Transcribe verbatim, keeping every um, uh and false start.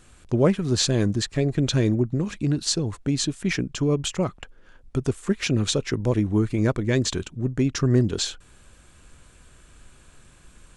The weight of the sand this can contain would not in itself be sufficient to obstruct, but the friction of such a body working up against it would be tremendous.